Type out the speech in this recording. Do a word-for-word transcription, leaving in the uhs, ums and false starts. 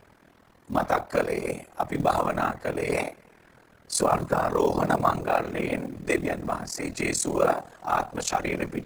මතක් කළේ අපි භාවනා කළේ ස්වර්ගාරෝහණ මංගල්‍යයෙන් දෙවියන් වහන්සේ ජේසුව ආත්ම ශරීර පිට